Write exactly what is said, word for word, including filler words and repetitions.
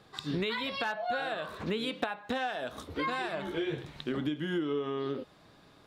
N'ayez pas peur, n'ayez pas peur, peur. Et, et au début, euh,